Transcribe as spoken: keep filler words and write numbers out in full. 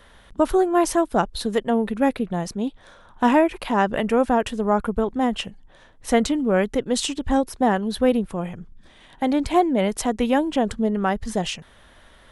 Muffling myself up so that no one could recognize me, I hired a cab and drove out to the Rocker-built mansion, sent in word that Mister de Pelt's man was waiting for him, and in ten minutes had the young gentleman in my possession.